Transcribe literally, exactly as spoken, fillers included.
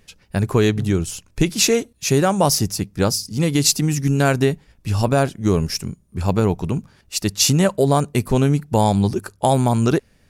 Yani koyabiliyoruz. Peki şey şeyden bahsetsek biraz. Yine geçtiğimiz günlerde bir haber görmüştüm. Bir haber okudum. İşte Çin'e olan ekonomik bağımlılık Almanları